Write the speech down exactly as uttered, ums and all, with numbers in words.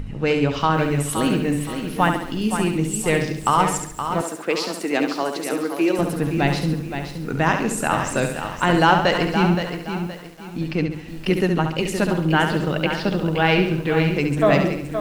wear your heart on your sleeve and find it easy and necessary to ask lots of questions to the oncologist or reveal lots of information about yourself. So I love that if you, you can give them like extra little nudges or extra little ways of doing things.